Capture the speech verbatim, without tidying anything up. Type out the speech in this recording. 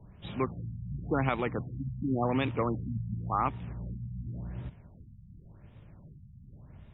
look, it's going to have like a element going to the top.